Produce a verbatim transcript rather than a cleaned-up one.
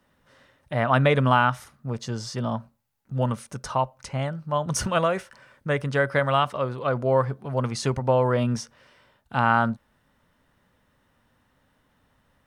Uh, I made him laugh, which is, you know, one of the top ten moments of my life, making Jerry Kramer laugh. I was I wore one of his Super Bowl rings, and